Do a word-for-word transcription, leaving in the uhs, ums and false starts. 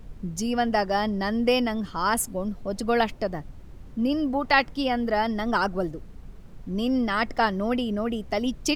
ಜೀವನ್ದಾಗ ನಂದೇ ನಂಗ್ ಹಾಸ್ಗೊಂಡ್ ಹೊಚ್ಗೊಳಷ್ಟದ, ನಿನ್ ಬೂಟಾಟ್ಕಿ ಅಂದ್ರ ನಂಗ್ ಆಗ್ವಲ್ದು. ನಿನ್ ನಾಟ್ಕಾ ನೋಡಿ ನೋಡಿ ತಲಿ ಚಿಟ್.